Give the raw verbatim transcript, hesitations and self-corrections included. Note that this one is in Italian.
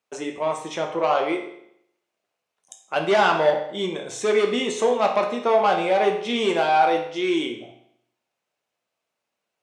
I pronostici naturali. Andiamo in Serie B, sono una partita domani a Reggina, a Reggina.